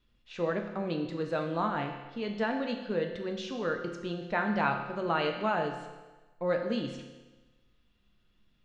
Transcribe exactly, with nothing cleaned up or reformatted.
Short of owning to his own lie, he had done what he could to ensure its being found out for the lie it was, or at least